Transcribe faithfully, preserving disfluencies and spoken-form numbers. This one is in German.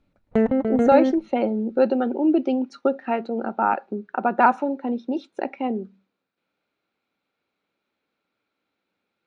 In solchen Fällen würde man unbedingt Zurückhaltung erwarten, aber davon kann ich nichts erkennen.